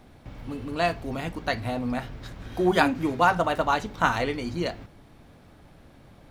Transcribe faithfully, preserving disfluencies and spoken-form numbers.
มึงมึงแรกกูไม่ให้กูแต่งแทนมึงไหมกูอยากอยู่บ้านสบายๆชิบหายเลยเนี่ยไอ้เหี้ย